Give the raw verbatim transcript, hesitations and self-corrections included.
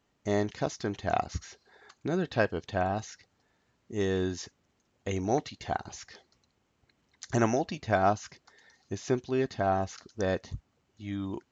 and custom tasks. Another type of task is a multitask. And a multitask is simply a task that you